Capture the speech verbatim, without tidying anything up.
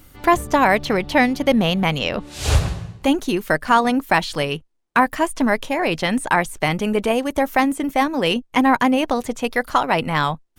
Press star to return to the main menu. Thank you for calling Freshly. Our customer care agents are spending the day with their friends and family and are unable to take your call right now.